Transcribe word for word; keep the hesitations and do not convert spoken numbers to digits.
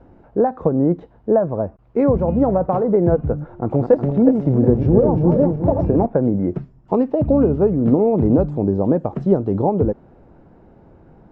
la chronique, la vraie. Et aujourd'hui, on va parler des notes, un concept qui, si vous êtes joueur, vous est forcément familier. En effet, qu'on le veuille ou non, les notes font désormais partie intégrante de la